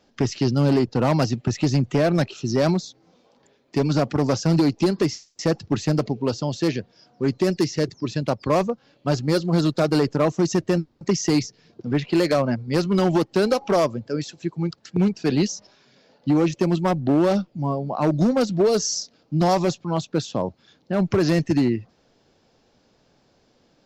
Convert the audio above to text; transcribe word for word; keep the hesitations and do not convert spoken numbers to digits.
pesquisa não eleitoral, mas em pesquisa interna que fizemos, temos a aprovação de oitenta e sete por cento da população, ou seja, oitenta e sete por cento aprova, mas mesmo o resultado eleitoral foi setenta e seis por cento. Então veja que legal, né? Mesmo não votando, aprova. Então isso eu fico muito, muito feliz. E hoje temos uma boa, uma, uma, algumas boas novas para o nosso pessoal. É um presente de